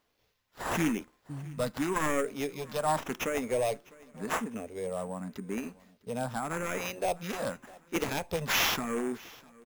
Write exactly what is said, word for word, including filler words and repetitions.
feeling. But you are, you, you get off the train, you go like, this is not where I wanted to be. You know, how did I end up here? It happens so